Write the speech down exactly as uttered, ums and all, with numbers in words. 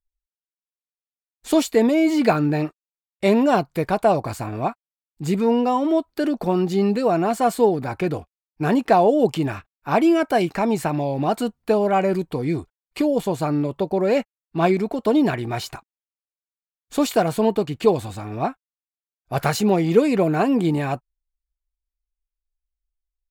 そして明治元年、縁があって片岡さんは、自分が思ってる根人ではなさそうだけど、何か大きなありがたい神様を祀っておられるという教祖さんのところへ参ることになりました。そしたらその時教祖さんは、私もいろいろ難儀にあって、